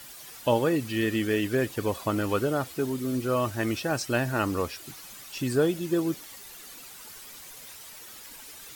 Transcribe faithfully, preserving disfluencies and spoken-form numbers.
آقای جری ویور که با خانواده رفته بود اونجا همیشه اسلحه همراهش بود. چیزایی دیده بود